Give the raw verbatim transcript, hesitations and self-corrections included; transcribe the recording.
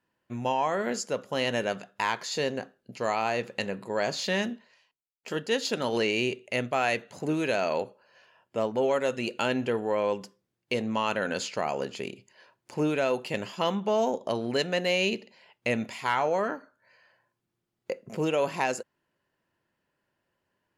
Mars, the planet of action, drive, and aggression, traditionally, and by Pluto, the lord of the underworld in modern astrology. Pluto can humble, eliminate, empower. Pluto has